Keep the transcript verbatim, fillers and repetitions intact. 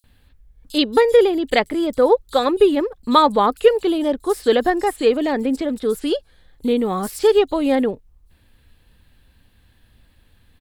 ఇబ్బంది లేని ప్రక్రియతో కాంబియం మా వాక్యూమ్ క్లీనర్కు సులభంగా సేవలు అందించడం చూసి నేను ఆశ్చర్యపోయాను.